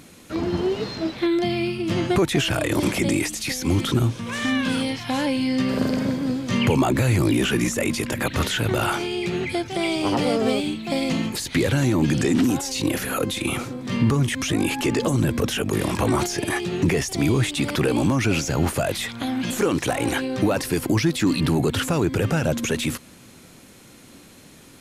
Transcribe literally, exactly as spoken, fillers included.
Pocieszają, kiedy jest ci smutno. Pomagają, jeżeli zajdzie taka potrzeba. Wspierają, gdy nic ci nie wychodzi. Bądź przy nich, kiedy one potrzebują pomocy. Gest miłości, któremu możesz zaufać. Frontline. Łatwy w użyciu i długotrwały preparat przeciw